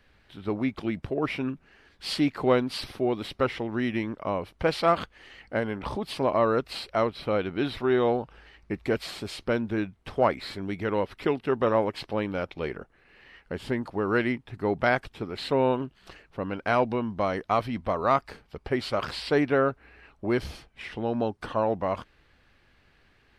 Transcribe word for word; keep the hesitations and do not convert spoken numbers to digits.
the weekly portion sequence for the special reading of Pesach, and in Chutz La'aretz, outside of Israel, it gets suspended twice, and we get off kilter, but I'll explain that later. I think we're ready to go back to the song from an album by Avi Barak, the Pesach Seder, with Shlomo Carlebach.